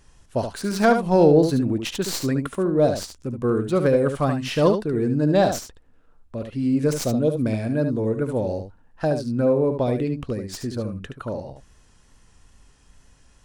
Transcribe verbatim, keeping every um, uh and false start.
Foxes have holes in which to slink for rest, the birds of air find shelter in the nest. But he, the Son of Man and Lord of all, has no abiding place his own to call.